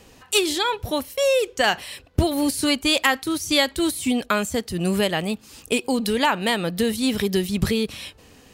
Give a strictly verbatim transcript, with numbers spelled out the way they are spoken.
Et j'en profite pour vous souhaiter à tous et à tous une, en cette nouvelle année et au-delà même de vivre et de vibrer